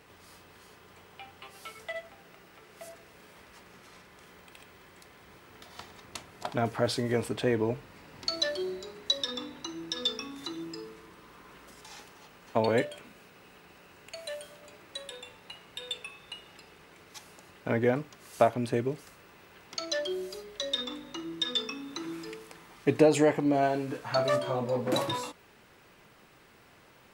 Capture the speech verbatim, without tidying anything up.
Now pressing against the table. Oh wait. And again, back on the table. It does recommend having cardboard box.